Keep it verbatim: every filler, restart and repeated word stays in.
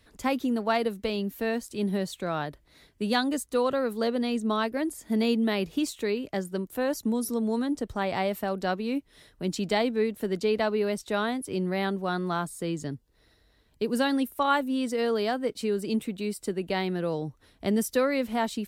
taking the weight of being first in her stride. The youngest daughter of Lebanese migrants, Haneen made history as the first Muslim woman to play A F L W when she debuted for the G W S Giants in round one last season. It was only five years earlier that she was introduced to the game at all, and the story of how she